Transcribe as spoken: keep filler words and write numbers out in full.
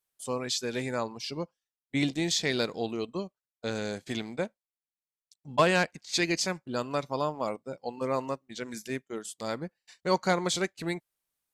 sonra işte rehin almış şu bu. Bildiğin şeyler oluyordu eee, filmde. Bayağı iç içe geçen planlar falan vardı. Onları anlatmayacağım. İzleyip görürsün abi. Ve o karmaşada kimin